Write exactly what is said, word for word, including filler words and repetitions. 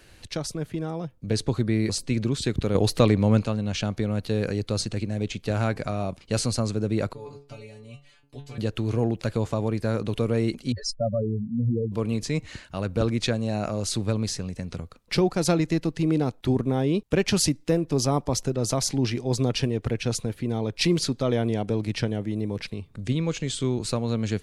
časné finále? Bez pochyby z tých družstiev, ktoré ostali momentálne na šampionáte, je to asi taký najväčší ťahák a ja som sám zvedavý, ako Taliani potvrdia tú rolu takého favorita, do ktorej ich stávajú mnohí odborníci, ale Belgičania sú veľmi silní tento rok. Čo ukázali tieto týmy na turnaji? Prečo si tento zápas teda zaslúži označenie predčasné finále? Čím sú Taliani a Belgičania výnimoční? Výnimoční sú samozrejme, že